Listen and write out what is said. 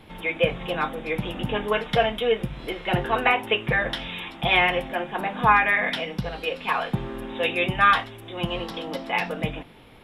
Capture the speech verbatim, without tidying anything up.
your dead skin off of your feet, because what it's going to do is it's going to come back thicker, and it's going to come back harder, and it's going to be a callus. So you're not doing anything with that but making